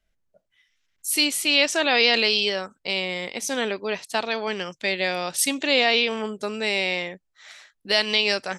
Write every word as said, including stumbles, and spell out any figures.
Sí, sí, eso lo había leído. Eh, es una locura, está re bueno, pero siempre hay un montón de, de anécdotas,